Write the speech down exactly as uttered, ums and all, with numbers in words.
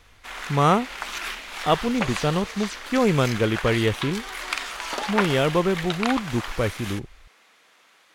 মা, আপুনি দোকানত মোক কিয় ইমান গালি পাৰি আছিল? মই ইয়াৰ বাবে বহুত দুখ পাইছিলোঁ।